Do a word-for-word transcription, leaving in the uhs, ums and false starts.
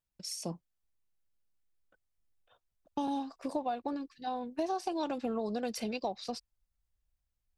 됐어. 아, 그거 말고는 그냥 회사 생활은 별로 오늘은 재미가 없었어.